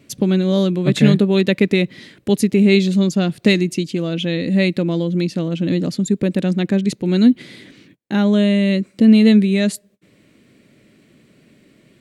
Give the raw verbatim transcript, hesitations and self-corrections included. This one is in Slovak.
spomenula, lebo väčšinou okay. to boli také tie pocity, hej, že som sa vtedy cítila, že hej, to malo zmysel a že nevedela som si úplne teraz na každý spomenúť. Ale ten jeden výjazd